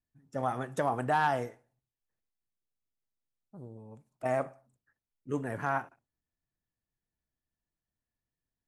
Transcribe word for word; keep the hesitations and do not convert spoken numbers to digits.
จังหวะมันจังหวะมันได้โอ้แป๊บรูปไหนพลาด